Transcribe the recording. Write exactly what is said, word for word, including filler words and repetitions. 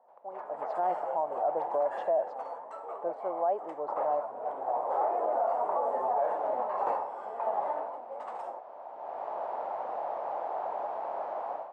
point of his knife upon the other's broad chest, though so lightly was the knife.